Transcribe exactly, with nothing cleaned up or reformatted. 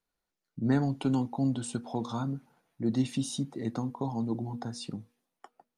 Même en tenant compte de ce programme, le déficit est encore en augmentation.